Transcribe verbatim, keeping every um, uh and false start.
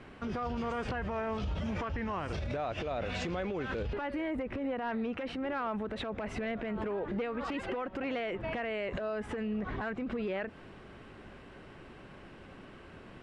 Ca unor să aibă un patinoar. Da, clar, și mai multe. Patinez de când eram mică și mereu am avut așa o pasiune pentru, de obicei, sporturile care uh, sunt anotimpuieri.